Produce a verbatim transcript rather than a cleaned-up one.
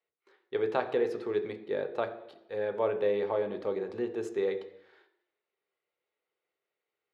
Jag vill tacka dig så otroligt mycket. Tack eh, vare dig har jag nu tagit ett litet steg